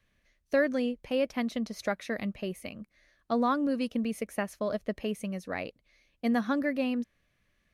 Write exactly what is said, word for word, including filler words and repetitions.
Thirdly, pay attention to structure and pacing. A long movie can be successful if the pacing is right. In The Hunger Games,